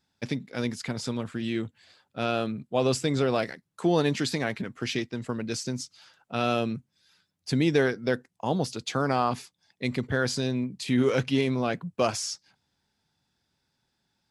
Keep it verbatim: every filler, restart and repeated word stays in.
I think, I think it's kind of similar for you. Um, while those things are like cool and interesting, I can appreciate them from a distance. Um, to me, they're, they're almost a turn off in comparison to a game like Bus.